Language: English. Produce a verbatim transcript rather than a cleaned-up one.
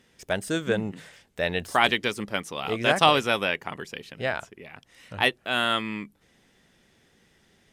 expensive, and then it's project doesn't pencil out. Exactly. That's always how that conversation yeah. is. Yeah. Uh-huh. I um